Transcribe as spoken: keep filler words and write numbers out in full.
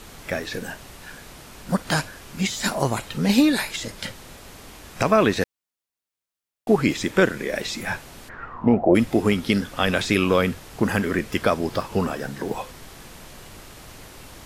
käisenä. Mutta missä ovat mehiläiset? Tavalliset kuhisi pörriäisiä, niin kuin puhuinkin aina silloin, kun hän yritti kavuta hunajan luo.